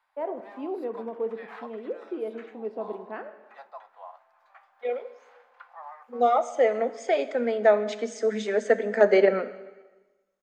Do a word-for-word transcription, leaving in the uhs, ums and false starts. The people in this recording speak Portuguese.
Era um filme, alguma coisa que tinha isso e a gente começou a brincar? Eu não... Nossa, eu não sei também de onde que surgiu essa brincadeira.